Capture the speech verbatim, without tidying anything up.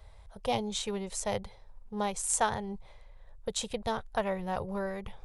Again she would have said, "My son," but she could not utter that word.